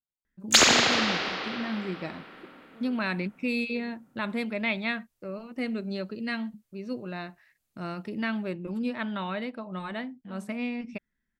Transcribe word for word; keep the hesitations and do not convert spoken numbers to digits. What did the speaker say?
Cũng không thêm một cái kỹ năng gì cả. Nhưng mà đến khi ờ, làm thêm cái này nhá, tớ thêm được nhiều kỹ năng. Ví dụ là ờ, kỹ năng về đúng như ăn nói đấy, cậu nói đấy, nó sẽ khéo